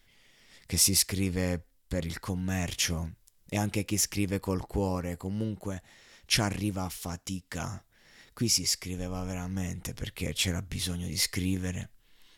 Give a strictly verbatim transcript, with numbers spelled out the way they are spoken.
che si scrive per il commercio, e anche chi scrive col cuore comunque ci arriva a fatica. Qui si scriveva veramente perché c'era bisogno di scrivere,